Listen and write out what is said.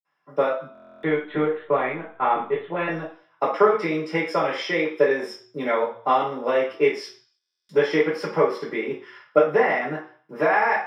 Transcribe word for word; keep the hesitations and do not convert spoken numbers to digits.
But to to explain, um, it's when a protein takes on a shape that is, you know, unlike its the shape it's supposed to be, but then that